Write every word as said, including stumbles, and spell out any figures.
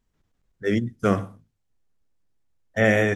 L'hai visto? Eh,